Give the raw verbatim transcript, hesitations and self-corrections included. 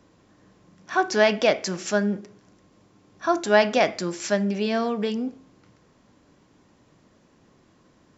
how do I get to Fern how do I get to Fernvale Link